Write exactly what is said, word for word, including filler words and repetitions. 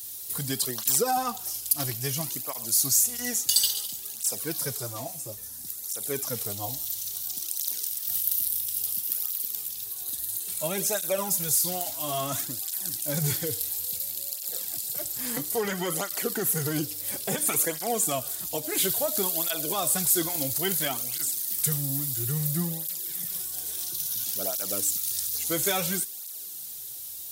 Écoute des trucs bizarres, avec des gens qui parlent de saucisses. Ça peut être très très marrant, ça. Ça peut être très très marrant. Orelsan balance le son euh, de... pour les voisins Coco Cédric. Eh, ça serait bon ça. En plus, je crois qu'on a le droit à cinq secondes. On pourrait le faire. Juste. Voilà, la basse. Je peux faire juste.